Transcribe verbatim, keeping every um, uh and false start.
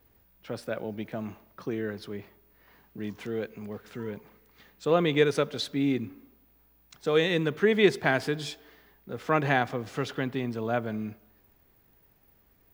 Trust that will become clear as we read through it and work through it. So let me get us up to speed. So in the previous passage, the front half of First Corinthians eleven,